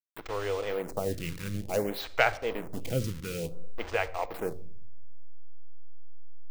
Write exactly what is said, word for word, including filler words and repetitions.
tutorial Alien Fire Team, and I was fascinated because of the exact opposite